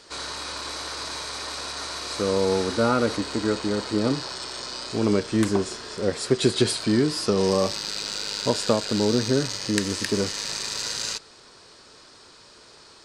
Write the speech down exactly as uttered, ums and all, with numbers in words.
So with that I can figure out the R P M. One of my fuses, or switches just fused, so uh, I'll stop the motor here. Maybe just get a